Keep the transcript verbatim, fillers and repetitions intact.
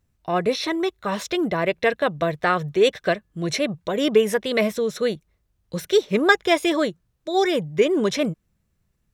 Audition में casting director का बर्ताव देखकर मुझे बड़ी बेइज्जती महसूस हुई। उसकी हिम्मत कैसे हुई पूरे दिन मुझे